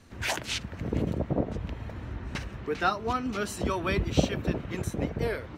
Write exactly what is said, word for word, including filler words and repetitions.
With that one, most of your weight is shifted into the air.